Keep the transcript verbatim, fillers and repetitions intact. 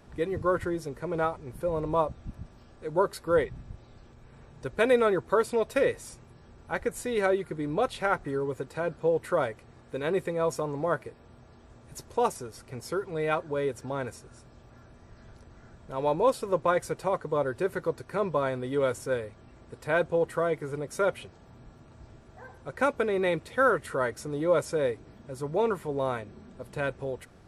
getting your groceries and coming out and filling them up, it works great. Depending on your personal taste, I could see how you could be much happier with a Tadpole trike than anything else on the market. Its pluses can certainly outweigh its minuses. Now, while most of the bikes I talk about are difficult to come by in the U S A, the Tadpole trike is an exception. A company named Terra Trikes in the U S A has a wonderful line of Tadpole trikes.